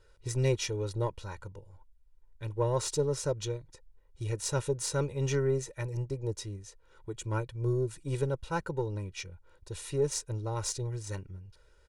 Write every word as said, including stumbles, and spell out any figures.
His nature was not placable, and while still a subject, he had suffered some injuries and indignities which might move even a placable nature to fierce and lasting resentment.